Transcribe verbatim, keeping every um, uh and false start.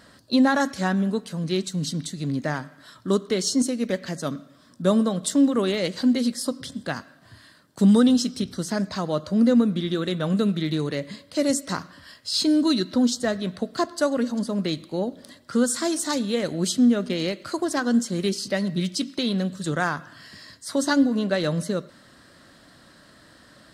이 나라 대한민국 경제의 중심축입니다. 롯데 신세계백화점, 명동 충무로의 현대식 쇼핑가, 굿모닝시티 두산타워, 동대문 밀리홀의 명동 밀리홀의 캐레스타, 신구 유통시장이 복합적으로 형성돼 있고 그 사이사이에 오십여 개의 크고 작은 재래시장이 밀집되어 있는 구조라 소상공인과 영세업